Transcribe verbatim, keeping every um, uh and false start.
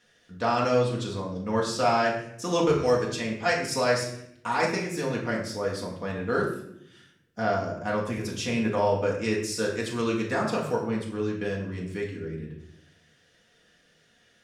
Dono's, which is on the north side. It's a little bit more of a chain. Pint and Slice, I think it's the only pint and slice on planet Earth. Uh, I don't think it's a chain at all, but it's uh, it's really good. Downtown Fort Wayne's really been reinvigorated.